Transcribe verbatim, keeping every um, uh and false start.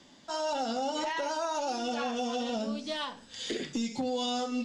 Y cuando